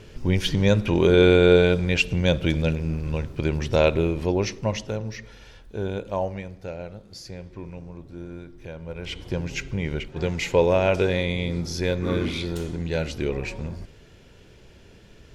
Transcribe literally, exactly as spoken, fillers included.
O investimento, uh, neste momento, ainda não lhe podemos dar valores, porque nós estamos uh, a aumentar sempre o número de câmaras que temos disponíveis. Podemos falar em dezenas de milhares de euros, não é?